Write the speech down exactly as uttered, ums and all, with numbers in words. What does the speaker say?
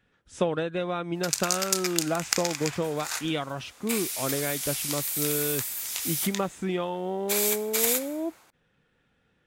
それでは皆さん、ラストご唱和よろしくお願いいたします。いきますよー。